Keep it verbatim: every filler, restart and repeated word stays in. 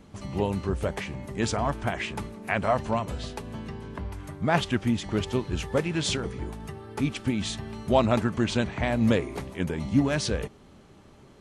Blown perfection is our passion and our promise. Masterpiece Crystal is ready to serve you. Each piece one hundred percent handmade in the U S A.